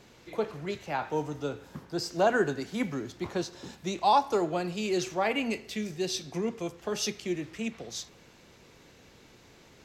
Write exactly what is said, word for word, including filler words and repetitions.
quick recap over the this letter to the Hebrews, because the author, when he is writing it to this group of persecuted peoples,